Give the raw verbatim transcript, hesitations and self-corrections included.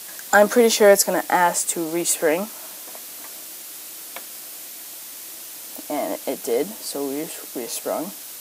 I'm pretty sure it's going to ask to respring. And it did, so we resprung.